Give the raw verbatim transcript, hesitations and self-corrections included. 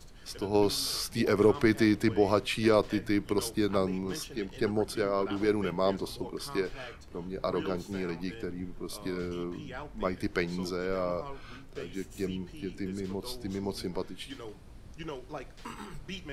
z toho, z té Evropy, ty, ty bohatší a ty, ty prostě na, s těm, těm moc já důvěru nemám, to jsou prostě pro mě arrogantní lidi, kteří prostě mají ty peníze a takže těm, těm, ty mi moc, ty mi moc sympatiční.